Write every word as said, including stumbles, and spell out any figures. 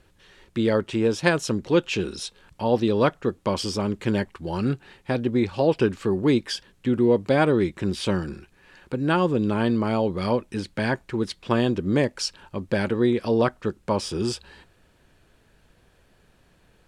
B R T has had some glitches. All the electric buses on Connect One had to be halted for weeks due to a battery concern. But now the nine-mile route is back to its planned mix of battery electric buses